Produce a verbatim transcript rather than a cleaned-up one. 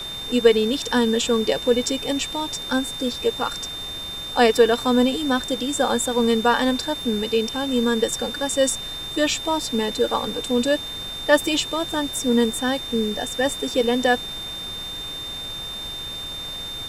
über die Nichteinmischung der Politik im Sport ans Licht gebracht. Ayatollah Khamenei machte diese Äußerungen bei einem Treffen mit den Teilnehmern des Kongresses für Sportmärtyrer und betonte, dass die Sportsanktionen zeigten, dass westliche Länder